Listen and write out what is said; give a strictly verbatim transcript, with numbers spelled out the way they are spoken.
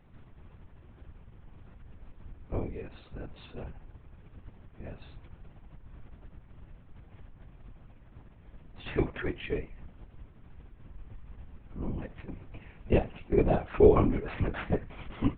Oh yes, that's, uh, yes. Too twitchy. Oh, I think, yeah, to do that four hundred.